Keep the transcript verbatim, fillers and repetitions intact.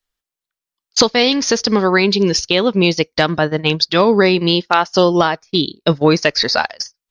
Solfaing's system of arranging the scale of music done by the names do, re, mi, fa, sol, la, ti, a voice exercise.